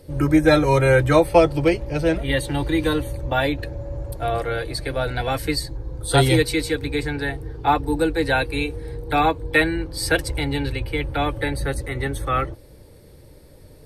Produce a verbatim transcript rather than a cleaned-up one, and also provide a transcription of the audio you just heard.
डुबीजल और job for Dubai, ऐसा है ना? यस, नौकरी गल्फ, बाइट और इसके बाद नवाफिस, काफी अच्छी अच्छी एप्लीकेशन हैं। आप गूगल पे जाके टॉप टेन सर्च इंजन लिखिए, top ten search engine for